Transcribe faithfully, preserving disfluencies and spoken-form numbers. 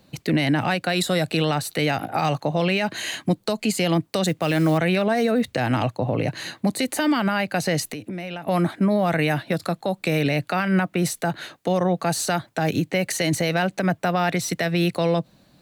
kehittyneenä aika isojakin lasteja alkoholia, mutta toki siellä on tosi paljon nuoria, joilla ei ole yhtään alkoholia. Mutta sitten samanaikaisesti meillä on nuoria, jotka kokeilee kannabista porukassa tai itekseen. Se ei välttämättä vaadi sitä viikonloppua